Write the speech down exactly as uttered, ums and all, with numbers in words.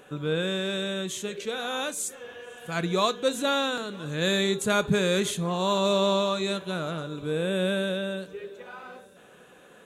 قلب شکست فریاد بزن هی تپش های قلب